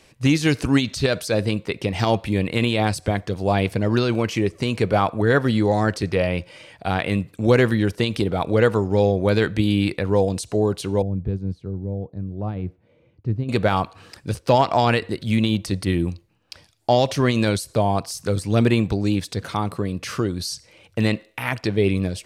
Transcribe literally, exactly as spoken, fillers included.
These are three tips I think that can help you in any aspect of life. And I really want you to think about wherever you are today uh, and whatever you're thinking about, whatever role, whether it be a role in sports, a role in business, or a role in life, to think about the thought audit that you need to do, altering those thoughts, those limiting beliefs to conquering truths, and then activating those